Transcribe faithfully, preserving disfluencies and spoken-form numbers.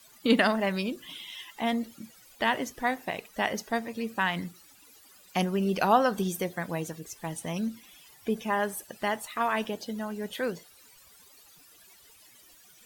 You know what I mean? And that is perfect. That is perfectly fine. And we need all of these different ways of expressing, because that's how I get to know your truth.